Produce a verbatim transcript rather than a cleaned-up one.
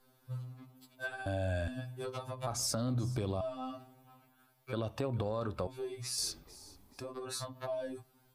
é, passando pela, pela Teodoro, talvez, Teodoro Sampaio,